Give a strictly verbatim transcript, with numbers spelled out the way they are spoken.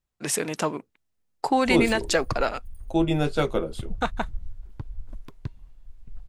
ですよね、多分。氷になっそうですよ。ちゃうから。氷になっちゃうからですよ。